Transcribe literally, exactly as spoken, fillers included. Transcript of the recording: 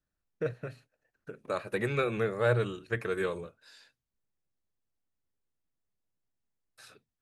لا، محتاجين نغير الفكرة دي والله.